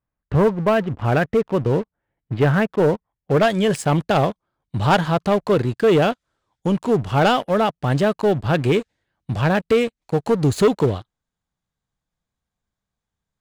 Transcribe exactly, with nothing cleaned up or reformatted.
ᱴᱷᱚᱜᱽᱵᱟᱡᱽ ᱵᱷᱟᱲᱟᱴᱮ ᱠᱚᱫᱚ ᱡᱟᱦᱟᱸᱭ ᱠᱚ ᱚᱲᱟᱜ ᱧᱮᱞ ᱥᱟᱢᱴᱟᱣ ᱵᱷᱟᱨ ᱦᱟᱛᱟᱣ ᱠᱚ ᱨᱤᱠᱟᱹᱭᱟ ᱩᱱᱠᱩ ᱵᱷᱟᱲᱟ ᱚᱲᱟᱜ ᱯᱟᱸᱡᱟ ᱠᱚ ᱵᱷᱟᱜᱮ ᱵᱷᱟᱲᱟᱴᱮ ᱠᱚᱠᱚ ᱫᱩᱥᱟᱹᱣ ᱠᱚᱣᱟ ᱾